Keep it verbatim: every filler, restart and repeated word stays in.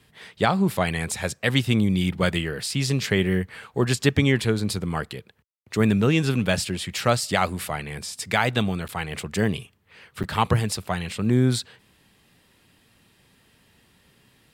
Yahoo Finance has everything you need, whether you're a seasoned trader or just dipping your toes into the market. Join the millions of investors who trust Yahoo Finance to guide them on their financial journey. For comprehensive financial news,